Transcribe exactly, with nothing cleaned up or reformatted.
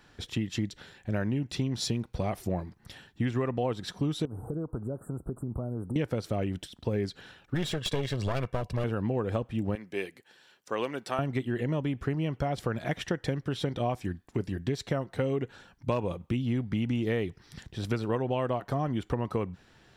cheat sheets, and our new Team Sync platform. Use Rotoballer's exclusive hitter projections, pitching planners, D F S value plays, research stations, lineup optimizer, and more to help you win big. For a limited time, get your M L B Premium Pass for an extra ten percent off your with your discount code BUBBA, B U B B A. Just visit rotoballer dot com, use promo code